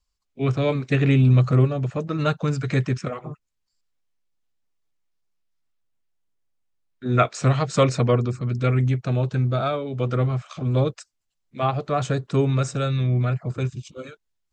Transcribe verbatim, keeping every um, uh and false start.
وطبعا بتغلي المكرونه، بفضل انها تكون سباكيتي بصراحه. لا بصراحه بصلصه برضو، فبضطر اجيب طماطم بقى وبضربها في الخلاط، مع احط معاها شويه توم مثلا وملح وفلفل شويه.